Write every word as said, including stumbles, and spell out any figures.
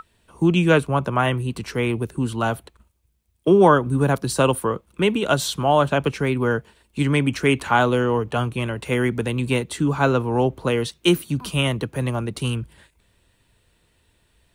Who do you guys want the Miami Heat to trade with who's left? Or we would have to settle for maybe a smaller type of trade where you maybe trade Tyler or Duncan or Terry, but then you get two high-level role players if you can, depending on the team.